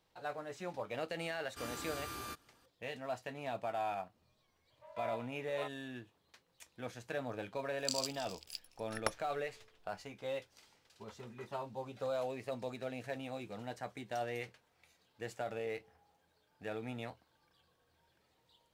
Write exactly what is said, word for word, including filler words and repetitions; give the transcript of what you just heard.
la conexión porque no tenía las conexiones, ¿eh? No las tenía para, para unir el, los extremos del cobre del embobinado con los cables, así que pues he utilizado un poquito, he agudizado un poquito el ingenio y con una chapita de, de estas de, de aluminio